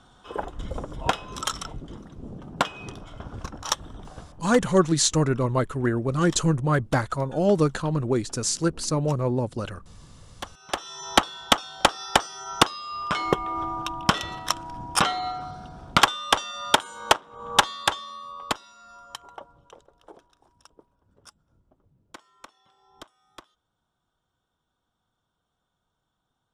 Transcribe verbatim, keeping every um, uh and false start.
I'd hardly started on my career when I turned my back on all the common ways to slip someone a love letter.